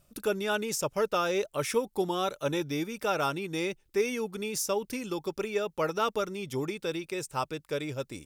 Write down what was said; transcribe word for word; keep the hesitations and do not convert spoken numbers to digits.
કન્યાની સફળતાએ અશોક કુમાર અને દેવિકા રાનીને તે યુગની સૌથી લોકપ્રિય પડદા પરની જોડી તરીકે સ્થાપિત કરી હતી.